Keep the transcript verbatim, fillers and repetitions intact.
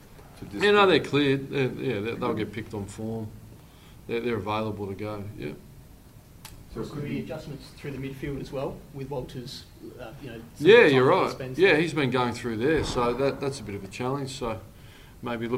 Yeah, no, they're cleared. They're, yeah, they'll get picked on form. They're, they're available to go. Yeah. So could be adjustments through the midfield as well with Walters. Uh, you know. Yeah, you're right. Yeah, he's been going through there, so that that's a bit of a challenge. So maybe look.